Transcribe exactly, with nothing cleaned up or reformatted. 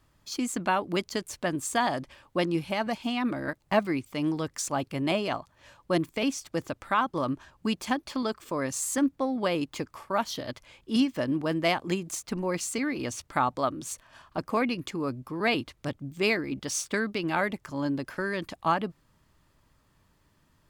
She's about which it's been said, when you have a hammer, everything looks like a nail. When faced with a problem, we tend to look for a simple way to crush it, even when that leads to more serious problems. According to a great but very disturbing article in the current Auto